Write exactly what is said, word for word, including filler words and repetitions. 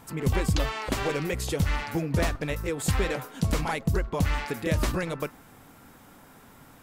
Me the Rizzler with a mixture, boom bap and an ill spitter, the mic ripper, the death bringer, but